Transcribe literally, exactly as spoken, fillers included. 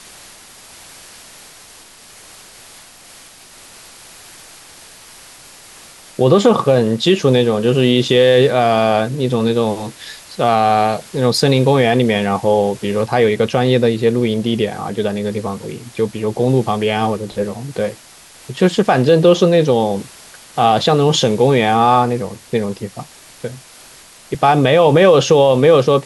我都是很基础那种，就是一些呃那种那种呃那种森林公园里面，然后比如说它有一个专业的一些露营地点啊，就在那个地方露营，就比如公路旁边啊或者这种，对，就是反正都是那种啊、像那种省公园啊那种那种地方，对，一般没有没有说没有说